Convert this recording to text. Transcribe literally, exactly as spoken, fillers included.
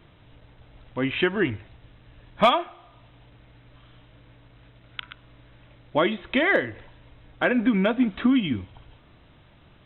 Why are you shivering? Huh? Why are you scared? I didn't do nothing to you.